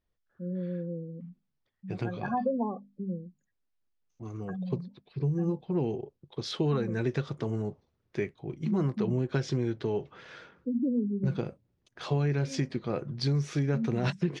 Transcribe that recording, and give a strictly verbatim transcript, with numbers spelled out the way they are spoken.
うーん。いや、なんかね、あ、なんか、でも、うん。あの、こ、あの、子供のはい。頃、こう将来はい。なりたかったものって、こう、今になってうん。思い返してみると、うん。なんか、可愛らしいというか、純粋だったな、っうん。て